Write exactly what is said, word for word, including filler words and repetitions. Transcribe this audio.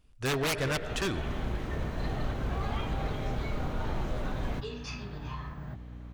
They're waking up too.